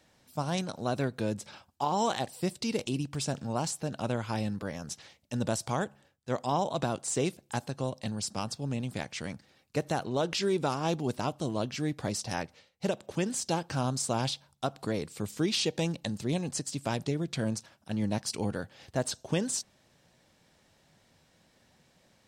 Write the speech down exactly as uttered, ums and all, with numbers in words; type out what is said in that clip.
fine leather goods, all at fifty to eighty percent less than other high-end brands. And the best part? They're all about safe, ethical, and responsible manufacturing. Get that luxury vibe without the luxury price tag. Hit up quince.com slash upgrade for free shipping and three sixty-five day returns on your next order. That's Quince.